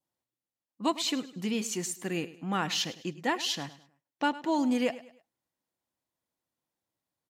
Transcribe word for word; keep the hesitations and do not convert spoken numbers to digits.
В общем, две сестры, Маша и Даша, пополнили...